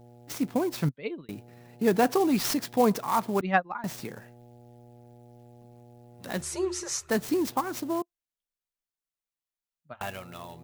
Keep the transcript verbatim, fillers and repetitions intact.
sixty points from Bailey. You know, that's only six points off of what he had last year. That seems that seems possible, but I don't know.